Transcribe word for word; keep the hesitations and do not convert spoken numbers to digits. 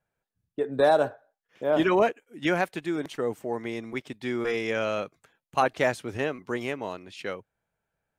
Getting data. Yeah. You know what? You have to do intro for me, and we could do a uh, podcast with him. Bring him on the show.